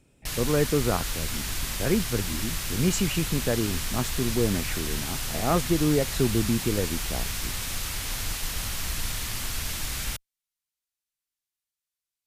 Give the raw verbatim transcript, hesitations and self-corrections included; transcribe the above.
Tohle je to základní. Tady tvrdí, že my si všichni tady masturbujeme šulina a já sděluji, jak jsou blbý ty levičáci.